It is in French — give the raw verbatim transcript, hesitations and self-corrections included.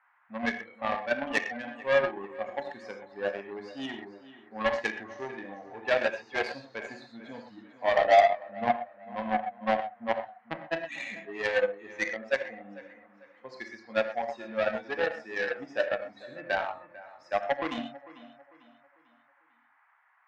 Non mais enfin, vraiment, il y a combien de fois où, enfin, je pense que ça vous est arrivé aussi, où on lance quelque chose et on regarde la situation se passer sous nos yeux, on se dit oh là là, non, non, non, non, non. et, euh, et c'est comme ça qu'on, je pense que c'est ce qu'on apprend aussi à nos élèves, c'est euh, oui, ça n'a pas fonctionné, ben, c'est un trampoline.